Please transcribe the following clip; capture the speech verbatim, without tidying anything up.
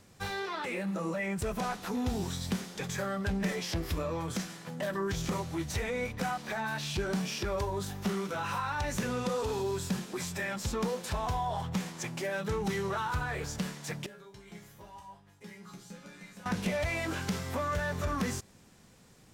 In the lanes of our pools, determination flows. Every stroke we take, our passion shows. Through the highs and lows, we stand so tall. Together we rise, together we fall. Inclusivity's our game for every